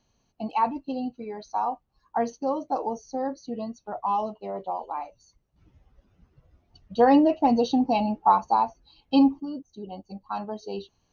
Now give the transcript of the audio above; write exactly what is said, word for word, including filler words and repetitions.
and advocating for yourself are skills that will serve students for all of their adult lives. During the transition planning process, include students in conversations